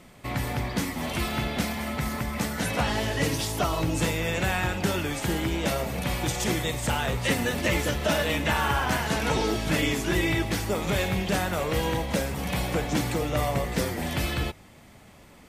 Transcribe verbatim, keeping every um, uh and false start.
Spanish songs in Andalusia was tuned inside in the days of thirty-nine. Oh, please leave the ventana open, Federico Lorca.